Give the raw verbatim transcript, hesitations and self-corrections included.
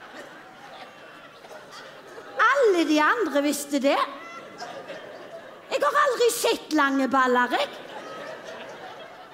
Alle de andre visste det. Jeg har aldri sett lange baller, jeg.